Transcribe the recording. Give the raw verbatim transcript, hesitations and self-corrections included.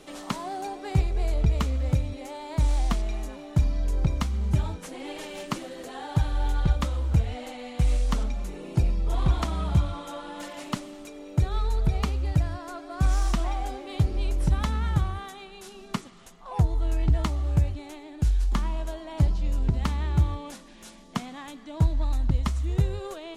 Don't want this to end.